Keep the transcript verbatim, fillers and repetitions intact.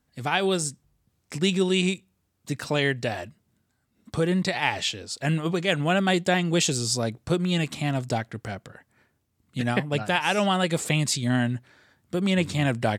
If I was legally declared dead, put into ashes, and again, one of my dying wishes is like, put me in a can of Doctor Pepper. You know, like nice. that. I don't want like a fancy urn. Put me in a can of Doctor